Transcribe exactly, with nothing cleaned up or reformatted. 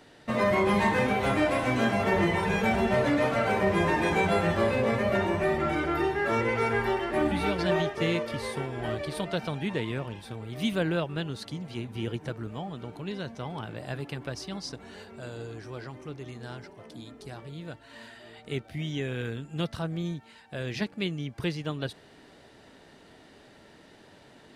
Plusieurs invités qui sont, euh, qui sont attendus d'ailleurs, ils, sont, ils vivent à l'heure Manoskin véritablement, donc on les attend avec, avec impatience. Euh, je vois Jean-Claude Héléna, je crois, qui, qui arrive. Et puis euh, notre ami euh, Jacques Mény, président de la